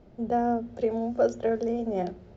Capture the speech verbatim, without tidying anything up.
Да, приму поздравления.